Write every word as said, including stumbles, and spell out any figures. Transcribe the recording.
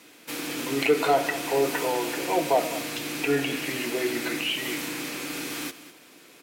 We look out the porthole, about thirty feet away you could see